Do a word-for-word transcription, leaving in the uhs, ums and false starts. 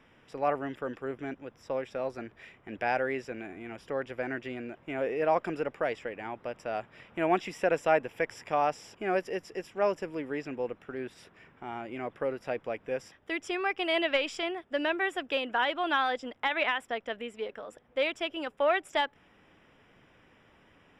There's a lot of room for improvement with solar cells and, and batteries and, uh, you know, storage of energy, and, you know, it all comes at a price right now. But, uh, you know, once you set aside the fixed costs, you know, it's, it's, it's relatively reasonable to produce, uh, you know, a prototype like this. Through teamwork and innovation, the members have gained valuable knowledge in every aspect of these vehicles. They are taking a forward step